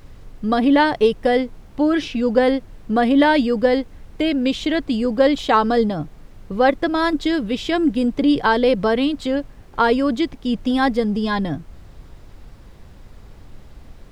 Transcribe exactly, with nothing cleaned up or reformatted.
महिला एकल, पुरश युगल, महिला युगल ते मिश्रत युगल शामल न, वर्तमान च विशम गिनतरी आह्‌ले ब'रें च आयोजित कीतियां जंदियां न।